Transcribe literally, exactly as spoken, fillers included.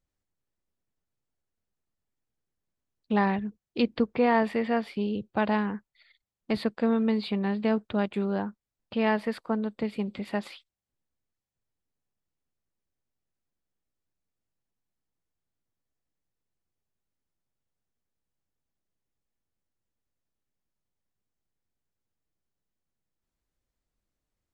Claro. ¿Y tú qué haces así para eso que me mencionas de autoayuda? ¿Qué haces cuando te sientes así?